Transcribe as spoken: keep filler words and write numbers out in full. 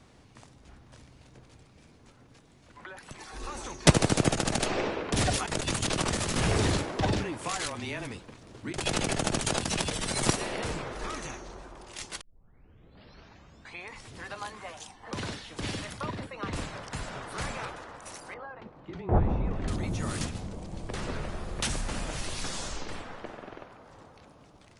Opening fire on the enemy. Reach. Contact. Pierce through the mundane. They're focusing on you. Frag out. Reloading. Giving my shield a recharge.